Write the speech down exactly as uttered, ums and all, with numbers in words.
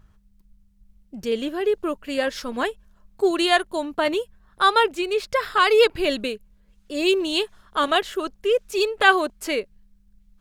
Delivery প্রক্রিয়ার সময় courier company আমার জিনিসটা হারিয়ে ফেলবে এই নিয়ে আমার সত্যিই চিন্তা হচ্ছে।